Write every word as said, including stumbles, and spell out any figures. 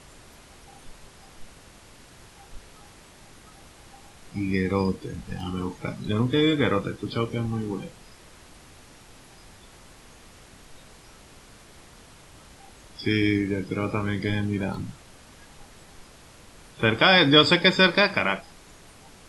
Higuerote, déjame buscar. Yo nunca he ido a Higuerote, he escuchado que es muy bueno. Sí, yo creo también que es en Miranda. Cerca de, yo sé que es cerca de Caracas.